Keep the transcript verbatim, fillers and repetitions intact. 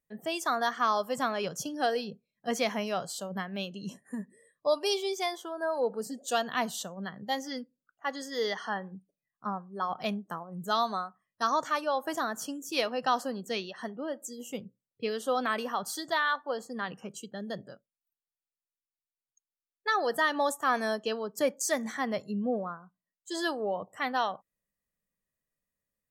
非常的好，非常的有亲和力，而且很有熟男魅力。我必须先说呢，我不是专爱熟男，但是他就是很嗯老 N 导，你知道吗？然后他又非常的亲切，会告诉你这里很多的资讯，比如说哪里好吃的啊，或者是哪里可以去等等的。那我在 Mostar 呢，给我最震撼的一幕啊，就是我看到